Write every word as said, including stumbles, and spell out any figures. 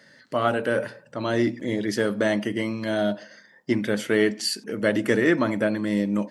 පාරට තමයි reserve bank එකෙන් ඉන්ට්‍රස්ට් රේට්ස් වැඩි කරේ. මම හිතන්නේ මේ